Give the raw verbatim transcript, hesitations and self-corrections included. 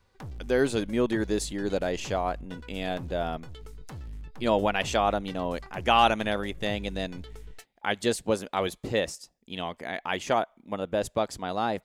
there's a mule deer this year that I shot, and, and um, you know, when I shot him, you know, I got him and everything, and then I just wasn't, I was pissed. You know, I, I shot one of the best bucks of my life,